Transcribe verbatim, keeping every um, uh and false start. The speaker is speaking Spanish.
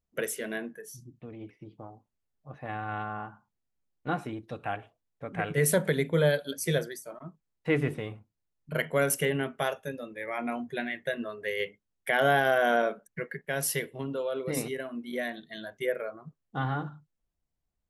impresionantes. Durísimo. O sea, no, sí, total, De, de total. esa película, sí la has visto, ¿no? Sí, sí, sí. Recuerdas que hay una parte en donde van a un planeta en donde cada, creo que cada segundo o algo así Sí, era un día en, en la Tierra, ¿no? ajá.